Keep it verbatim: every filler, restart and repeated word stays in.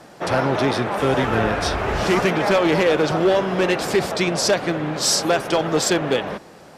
Penalties in thirty minutes. Key thing to tell you here, there's one minute fifteen seconds left on the sin bin.